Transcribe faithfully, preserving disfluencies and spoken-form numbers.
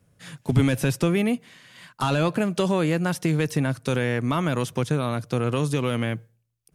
kúpime cestoviny, ale okrem toho jedna z tých vecí, na ktoré máme rozpočet a na ktoré rozdeľujeme